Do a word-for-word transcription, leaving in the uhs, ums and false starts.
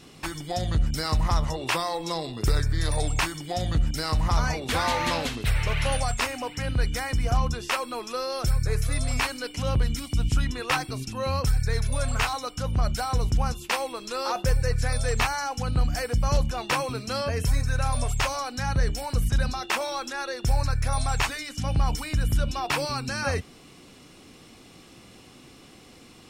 Didn't want me, now I'm hot hoes all on me. Back then hoes didn't want me, now I'm hot hoes all on me. Before I came up in the game, these hoes didn't show no love. They see me in the club and used to treat me like a scrub. They wouldn't holler cause my dollars wasn't swollen up. I bet they changed their mind when them eighty-fours come rolling up. They see that I'm a star, now they wanna sit in my car. Now they wanna count my G's, smoke my weed and sip my bar now. They